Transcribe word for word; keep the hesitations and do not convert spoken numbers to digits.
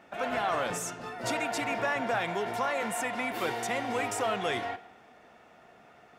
Banyaris. Chitty Chitty Bang Bang will play in Sydney for ten weeks only.